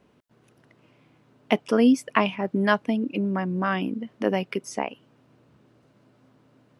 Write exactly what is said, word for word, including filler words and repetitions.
At least I had nothing in my mind that I could say.